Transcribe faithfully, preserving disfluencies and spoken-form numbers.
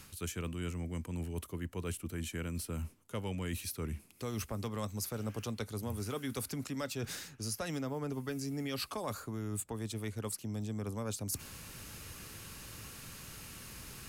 co się raduję, że mogłem panu Włodkowi podać tutaj dzisiaj ręce kawał mojej historii. To już pan dobrą atmosferę na początek rozmowy zrobił. To w tym klimacie zostańmy na moment, bo między innymi o szkołach w powiecie wejherowskim będziemy rozmawiać. Tam